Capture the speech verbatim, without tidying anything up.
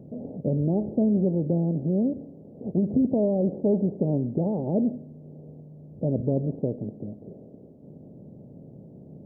and not things that are down here. We keep our eyes focused on God and above the circumstances.